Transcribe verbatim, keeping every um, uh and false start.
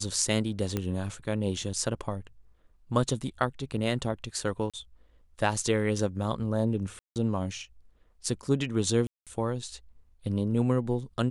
of sandy desert in Africa and Asia set apart, much of the Arctic and Antarctic circles, vast areas of mountain land and frozen marsh, secluded reserves of forest, and innumerable